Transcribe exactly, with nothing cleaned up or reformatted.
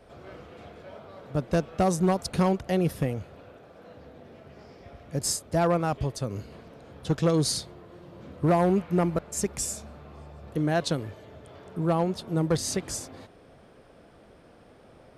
But that does not count anything. It's Darren Appleton to close round number six. Imagine, round number six.